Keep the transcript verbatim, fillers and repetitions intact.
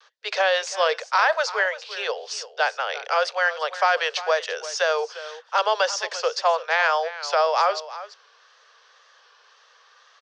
Because, like, I was wearing heels that night. I was wearing, like, five-inch wedges. So, I'm almost six foot tall now. So, I was